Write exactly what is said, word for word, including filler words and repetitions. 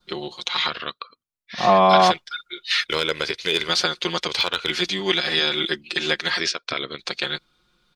وتحرك. عارف اه. انت، اللي هو لما تتنقل مثلا طول ما انت بتحرك الفيديو، لا هي ال- الأجنحة دي ثابتة على بنتك يعني.